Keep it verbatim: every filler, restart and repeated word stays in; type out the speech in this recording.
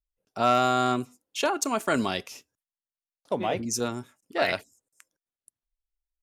Um, shout out to my friend Mike. Oh, Yeah, Mike. he's uh, yeah, Mike.